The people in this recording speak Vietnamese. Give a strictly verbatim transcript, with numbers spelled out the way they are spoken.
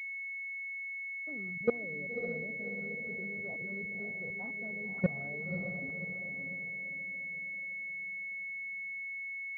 Ừ, ghê vậy, trời đất ơi, tôi tự nhiên gọi nơi nơi tội ác ra đây trời.